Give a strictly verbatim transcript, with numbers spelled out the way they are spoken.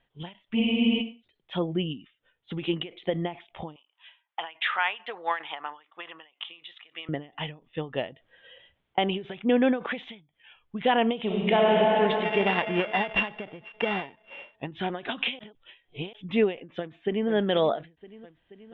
let's be to leave so we can get to the next point. And I tried to warn him. I'm like, wait a minute, can you just give me a minute? I don't feel good. And he was like, no, no, no, Kristen, we got to make it. We got to be the first to get out. You're all packed up. It's dead. And so I'm like, okay, let's do it. And so I'm sitting in the middle of, I'm sitting